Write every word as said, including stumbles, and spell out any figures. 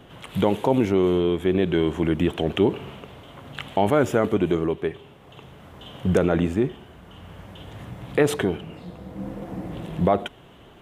Donc, comme je venais de vous le dire tantôt, on va essayer un peu de développer, d'analyser. Est-ce que Bato